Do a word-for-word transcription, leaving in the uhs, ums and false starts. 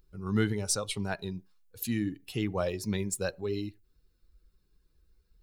And removing ourselves from that in a few key ways means that we